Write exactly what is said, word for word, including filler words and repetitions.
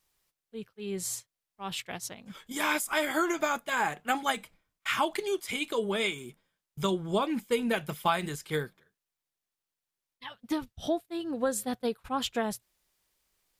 Clee's cross-dressing. Yes, I heard about that. And I'm like, how can you take away the one thing that defined his character? The whole thing was that they cross-dressed